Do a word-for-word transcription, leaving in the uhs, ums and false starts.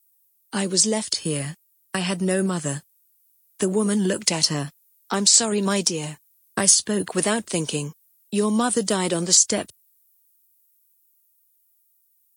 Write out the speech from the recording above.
I was left here. I had no mother. The woman looked at her. I'm sorry, my dear. I spoke without thinking. Your mother died on the step.